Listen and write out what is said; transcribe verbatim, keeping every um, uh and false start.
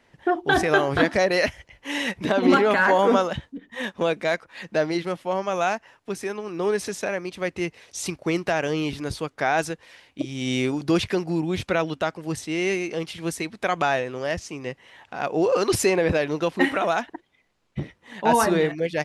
Ou sei lá, um jacaré. Da Um mesma macaco. forma lá, um macaco, da mesma forma lá, você não, não necessariamente vai ter cinquenta aranhas na sua casa e o- dois cangurus pra lutar com você antes de você ir pro trabalho. Não é assim, né? Ah, ou- eu não sei, na verdade, nunca fui pra lá. A sua Olha, irmã já